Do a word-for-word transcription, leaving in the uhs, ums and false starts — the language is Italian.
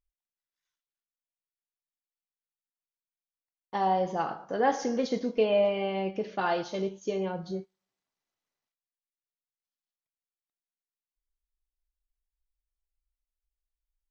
Eh, esatto. Adesso invece tu che, che fai? C'hai lezioni oggi?